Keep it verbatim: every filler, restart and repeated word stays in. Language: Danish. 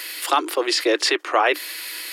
frem for vi skal til Pride.